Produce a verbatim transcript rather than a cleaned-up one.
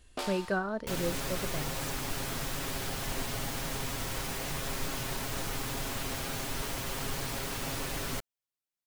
Pray God it is for the best.